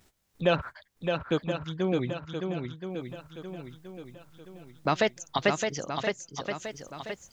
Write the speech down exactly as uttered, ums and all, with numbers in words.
Non, non, non, oui, non, oui, non, oui, non, oui. Bah en fait, en fait, en fait, en fait, en fait, en fait,